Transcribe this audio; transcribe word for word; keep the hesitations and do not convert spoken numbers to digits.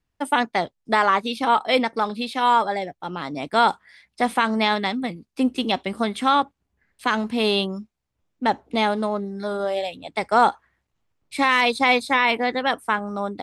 จะฟังแต่ดาราที่ชอบเอ้ยนักร้องที่ชอบอะไรแบบประมาณเนี้ยก็จะฟังแนวนั้นเหมือนจริงๆอ่ะเป็นคนชอบฟังเพลงแบบแนวนนเลยอะไรอย่างเงี้ยแต่ก็ใช่ใช่ใช่ก็จะแบบฟังนนแต่